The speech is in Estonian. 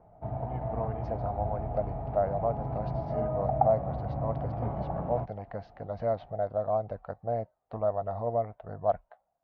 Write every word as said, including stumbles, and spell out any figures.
Nüüd proovin ise samamoodi talita ja loodetavasti selguvad praegustest noortest Inglismaa kohtunikest, kelle seas mõned väga andekad mehed, tulevane Howard või Mark.